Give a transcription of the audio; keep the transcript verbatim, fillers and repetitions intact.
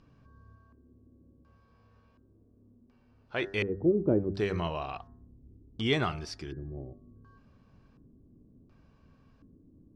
はい、えー今回のテーマは家なんですけれども、